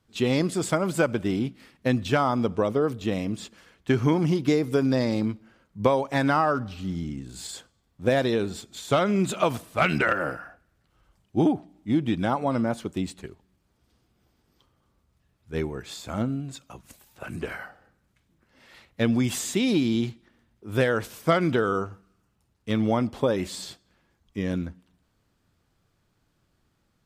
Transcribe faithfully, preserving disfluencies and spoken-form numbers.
James the son of Zebedee, and John the brother of James, to whom he gave the name Boanerges, that is, sons of thunder. Ooh, you did not want to mess with these two. They were sons of thunder. And we see their thunder in one place in